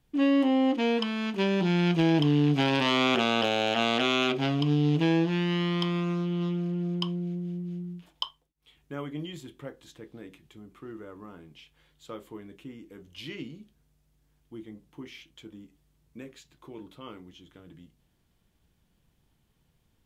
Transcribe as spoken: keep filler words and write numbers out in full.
Now we can use this practice technique to improve our range. So for in the key of G, we can push to the next chordal tone, which is going to be